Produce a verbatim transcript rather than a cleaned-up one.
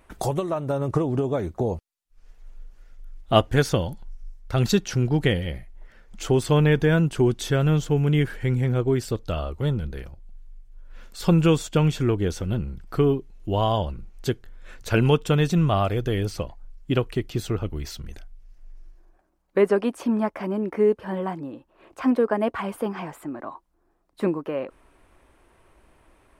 거덜난다는 그런 우려가 있고, 앞에서 당시 중국에 조선에 대한 좋지 않은 소문이 횡행하고 있었다고 했는데요. 선조수정실록에서는 그 와언, 즉 잘못 전해진 말에 대해서 이렇게 기술하고 있습니다. 외적이 침략하는 그 변란이 창졸간에 발생하였으므로 중국의